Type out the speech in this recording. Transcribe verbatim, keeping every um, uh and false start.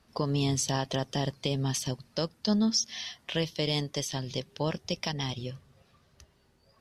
Comienza a tratar temas autóctonos referentes al deporte canario.